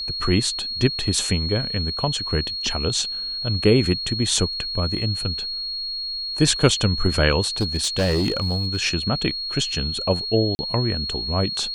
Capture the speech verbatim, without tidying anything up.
The priest dipped his finger in the consecrated chalice and gave it to be sucked by the infant. This custom prevails to this day among the schismatic Christians of all Oriental rites.